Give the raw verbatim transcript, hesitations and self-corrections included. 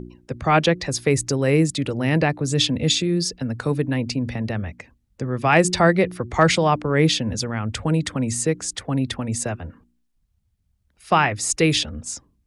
The project has faced delays due to land acquisition issues and the COVID nineteen pandemic. The revised target for partial operation is around twenty twenty-six to twenty twenty-seven. Five stations.